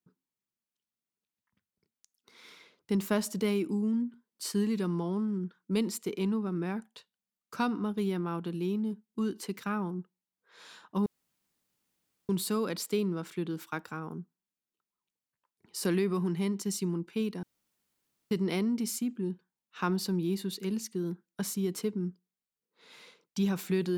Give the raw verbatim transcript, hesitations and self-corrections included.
Den første dag i ugen, tidligt om morgenen, mens det endnu var mørkt, kom Maria Magdalene ud til graven, og hun så, at stenen var flyttet fra graven. Så løber hun hen til Simon Peter, til den anden disciple, ham som Jesus elskede, og siger til dem: De har flyttet